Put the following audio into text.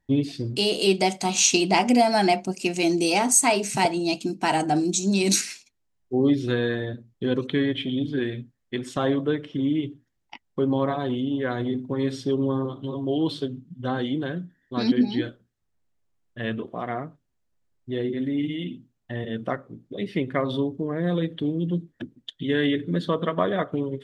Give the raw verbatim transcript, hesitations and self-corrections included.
Sim, E sim. ele deve estar cheio da grana, né? Porque vender açaí e farinha aqui no Pará dá muito dinheiro. Pois é, era o que eu ia te dizer. Ele saiu daqui, foi morar aí, aí ele conheceu uma, uma moça daí, né? Lá de, de, Uhum. é, do Pará. E aí ele é, tá, enfim, casou com ela e tudo. E aí ele começou a trabalhar com